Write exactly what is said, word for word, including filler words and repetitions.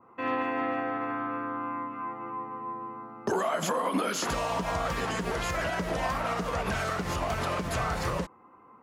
Right from the start, you wish I had water, I never thought to die through.